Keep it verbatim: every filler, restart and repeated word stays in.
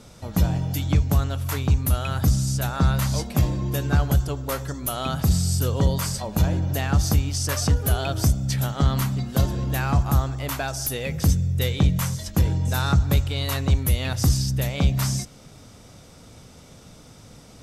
Alright. Do you want a free massage? Okay. Then I went to work her muscles. Alright. Now she says she loves Tom. She loves me. Now I'm in about six dates. dates. Not making any mistakes.